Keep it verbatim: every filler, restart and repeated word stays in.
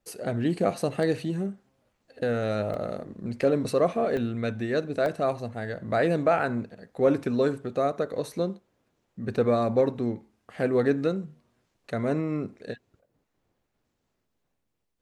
أمريكا أحسن حاجة فيها، آه، بنتكلم بصراحة الماديات بتاعتها أحسن حاجة، بعيدا بقى عن كواليتي اللايف بتاعتك أصلا بتبقى برضو حلوة جدا كمان.